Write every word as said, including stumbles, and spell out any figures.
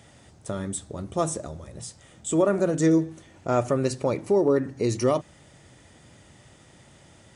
times one plus L minus. So what I'm going to do uh, from this point forward is drop